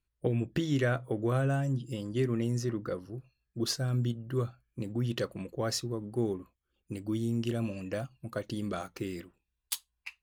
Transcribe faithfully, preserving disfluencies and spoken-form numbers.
Omupiira ogwa langi enjeru n'enzirugavu gusambiddwa ne guyita ku mukwasi wa ggoolo ne guyingira munda mu katimba akeeru.